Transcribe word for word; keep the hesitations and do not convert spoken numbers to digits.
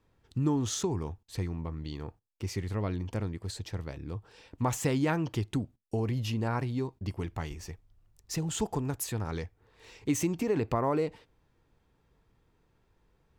non solo sei un bambino che si ritrova all'interno di questo cervello, ma sei anche tu originario di quel paese. Sei un suo connazionale. E sentire le parole